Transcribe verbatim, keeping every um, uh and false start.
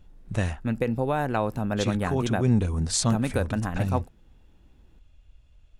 มันเป็นเพราะว่าเราทำอะไรบางอย่างที่แบบทำให้เกิดปัญหาในครอบ